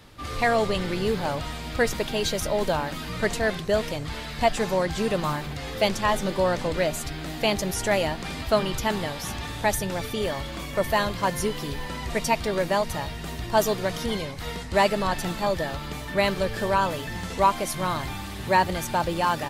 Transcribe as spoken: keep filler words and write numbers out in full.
Harrowing Ryuho, Perspicacious Oldar, Perturbed Bilkin, Petrivore Judamar, Phantasmagorical Wrist, Phantom Streya, Phony Temnos, Pressing Raphael, Profound Hadzuki, Protector Revelta, Puzzled Rakinu, Ragama Tempeldo, Rambler Kurali, Raucous Ron, Ravenous Baba Yaga,